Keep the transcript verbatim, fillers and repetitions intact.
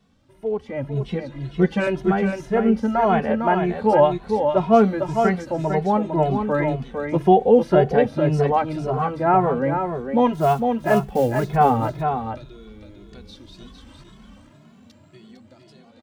Four Championship returns May seven to nine at Magny-Cours, the home of the French Formula One Grand Prix, before also taking in the likes of the Hungaroring, Monza and Paul Ricard.